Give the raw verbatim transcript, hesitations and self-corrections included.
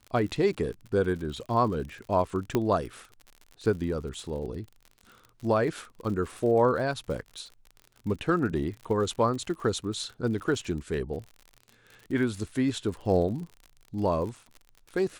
"I take it that it is homage offered to life," said the other slowly. "Life under four aspects. Maternity corresponds to Christmas and the Christian fable. It is the feast of home, love, faithfulness.